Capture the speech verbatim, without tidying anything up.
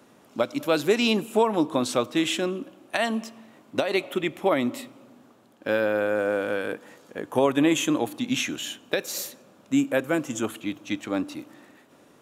But it was very informal consultation and direct to the point uh, coordination of the issues. That's the advantage of G twenty.